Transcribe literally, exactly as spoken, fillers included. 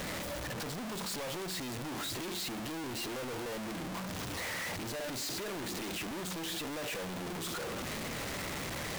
Этот выпуск сложился из двух встреч с Евгенией Семеновной Абелюк. И запись с первой встречи вы услышите в начале выпуска.